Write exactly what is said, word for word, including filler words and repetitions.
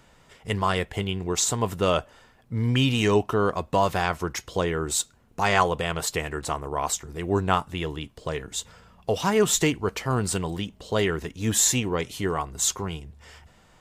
in my opinion, were some of the mediocre, above-average players by Alabama standards on the roster. They were not the elite players. Ohio State returns an elite player that you see right here on the screen.